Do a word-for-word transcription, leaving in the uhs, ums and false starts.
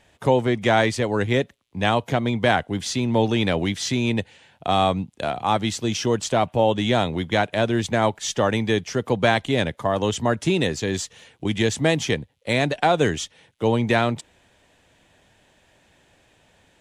COVID guys that were hit now coming back. We've seen Molina. We've seen, um, uh, obviously, shortstop Paul DeJong. We've got others now starting to trickle back in. A Carlos Martinez, as we just mentioned, and others going down.